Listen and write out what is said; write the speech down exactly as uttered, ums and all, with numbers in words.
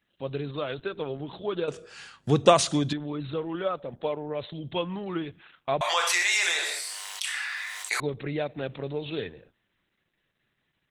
подрезают этого, выходят, вытаскивают его из-за руля, там пару раз лупанули, обматерили. Какое приятное продолжение.